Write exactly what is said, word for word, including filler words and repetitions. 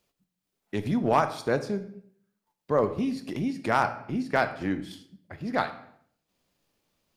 if you watch Stetson, bro, he's he's got he's got juice. He's got